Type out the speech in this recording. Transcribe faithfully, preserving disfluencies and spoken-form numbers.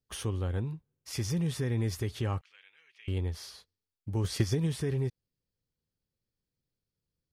Yoksulların sizin üzerinizdeki haklarını ödeyiniz. Bu sizin üzeriniz